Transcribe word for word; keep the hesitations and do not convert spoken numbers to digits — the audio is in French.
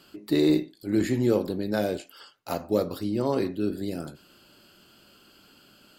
Le junior déménage à Boisbriand et devient